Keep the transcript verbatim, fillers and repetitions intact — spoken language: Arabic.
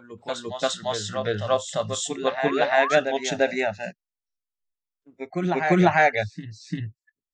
كله كاس مصر رابطه بكل حاجه الماتش ده بيها، فاهم؟ بكل حاجه